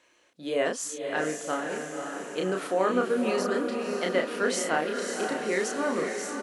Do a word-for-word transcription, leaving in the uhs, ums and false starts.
Yes, I replied, in the form of amusement, and at first sight it appears harmless.